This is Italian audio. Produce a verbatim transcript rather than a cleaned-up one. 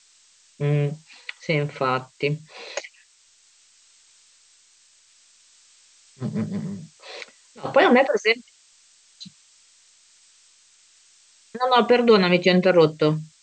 Mm, sì, infatti. Mm, mm, mm. Mm. No, poi a me, per esempio... No, no, perdonami, ti ho interrotto.